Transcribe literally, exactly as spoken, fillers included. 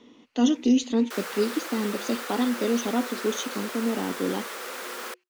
Tasuta ühistransport riigis tähendab seega paremat elu Saratu bussi konglomeraadile.